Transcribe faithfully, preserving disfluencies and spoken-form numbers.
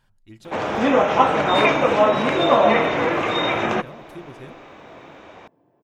일정. 어떻게 보세요?